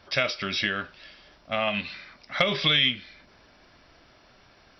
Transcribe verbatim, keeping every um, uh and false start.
testers here. Um, hopefully